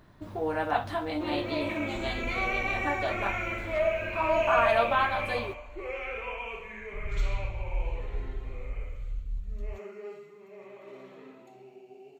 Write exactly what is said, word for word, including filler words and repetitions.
ครูแล้วแบบทำยังไงดีทำยังไงดีอะไรเงี้ยถ้าเกิดแบบพ่อตายแล้วบ้านเราจะอยู่